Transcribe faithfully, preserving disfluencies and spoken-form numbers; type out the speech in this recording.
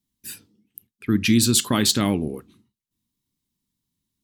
through Jesus Christ our Lord.